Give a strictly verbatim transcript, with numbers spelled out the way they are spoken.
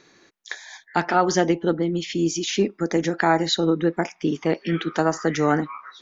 A causa dei problemi fisici, poté giocare solo due partite in tutta la stagione.